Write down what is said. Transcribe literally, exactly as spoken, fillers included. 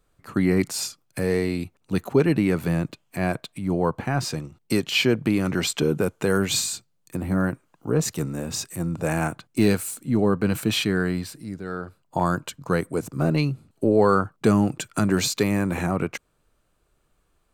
creates a liquidity event at your passing. It should be understood that there's inherent risk in this, in that if your beneficiaries either aren't great with money or don't understand how to